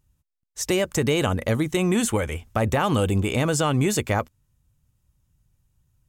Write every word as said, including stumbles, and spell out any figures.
Stay up to date on everything newsworthy by downloading the Amazon Music app